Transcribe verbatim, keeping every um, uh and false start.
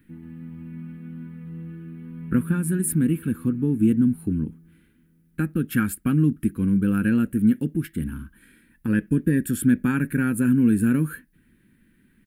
Procházeli jsme rychle chodbou v jednom chumlu. Tato část Panluptikonu byla relativně opuštěná, ale poté, co jsme párkrát zahnuli za roh,